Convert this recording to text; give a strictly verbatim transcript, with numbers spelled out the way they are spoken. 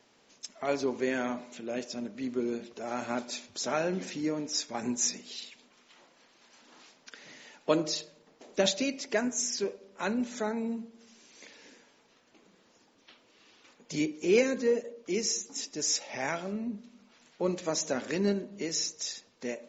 Also wer vielleicht seine Bibel da hat, Psalm vierundzwanzig. Und da steht ganz zu Anfang, die Erde ist des Herrn und was darinnen ist, der